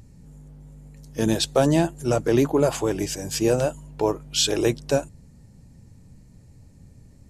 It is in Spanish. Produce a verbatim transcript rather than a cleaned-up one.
En España, la película fue licenciada por Selecta.